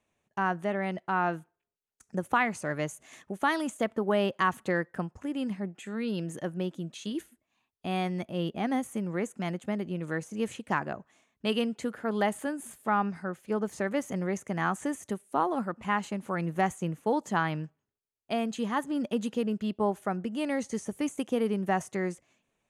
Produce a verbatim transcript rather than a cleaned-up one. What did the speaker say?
uh, veteran of the fire service, who finally stepped away after completing her dreams of making chief and a M S in risk management at University of Chicago. Megan took her lessons from her field of service and risk analysis to follow her passion for investing full-time, and she has been educating people from beginners to sophisticated investors